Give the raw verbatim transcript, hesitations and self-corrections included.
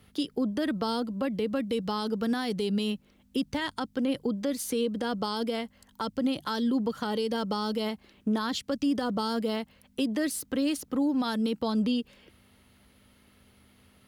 कि उद्धर बाग बड्डे बड्डे बाग बनाए दे में इत्थै अपने उद्धर सेब दा बाग ऐ, अपने आलू बखारे दा बाग ऐ, नाशपती दा बाग ऐ, इद्धर स्प्रे स्प्रू मारने पौंदी।